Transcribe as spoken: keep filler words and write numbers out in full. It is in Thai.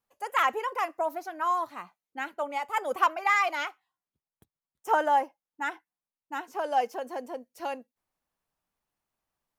จ้าจ๋าพี่ต้องการ professional ค่ะนะตรงเนี้ยถ้าหนูทำไม่ได้นะเชิญเลยนะนะเชิญเลยเชิญเชิญเชิญเชิญ